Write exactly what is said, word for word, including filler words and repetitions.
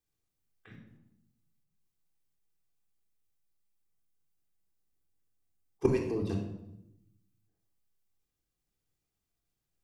Kuvvetli olacaksın.